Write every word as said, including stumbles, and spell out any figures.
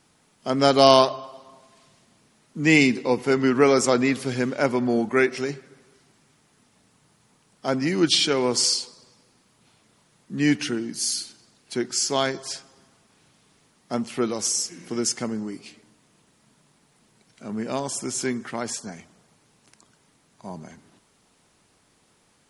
and that our need of him, we realize our need for him ever more greatly. And you would show us new truths to excite and thrill us for this coming week. And we ask this in Christ's name. Amen.